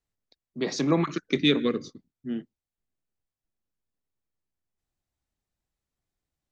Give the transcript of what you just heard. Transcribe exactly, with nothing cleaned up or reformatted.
بيحسم لهم ماتشات كتير برضه. مم.